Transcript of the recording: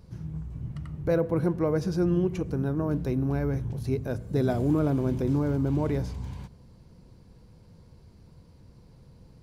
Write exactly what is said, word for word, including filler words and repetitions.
Pero, por ejemplo, a veces es mucho tener noventa y nueve, o si, de la uno a la noventa y nueve memorias.